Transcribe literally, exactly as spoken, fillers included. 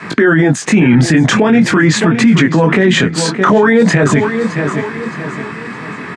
experienced teams in twenty-three strategic locations. Corient has a